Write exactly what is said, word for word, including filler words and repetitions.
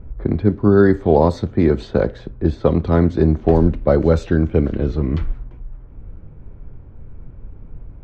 Contemporary philosophy of sex is sometimes informed by Western feminism.